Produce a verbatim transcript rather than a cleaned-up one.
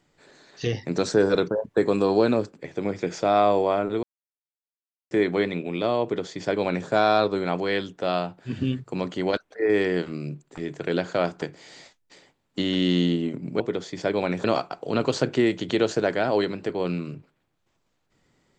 Sí, Entonces, de repente, cuando, bueno, estoy muy estresado o algo, te voy a ningún lado, pero si salgo a manejar, doy una vuelta, ujú, como que igual te, te, te relaja bastante. Y bueno, pero si salgo a manejar. No, una cosa que, que quiero hacer acá, obviamente con,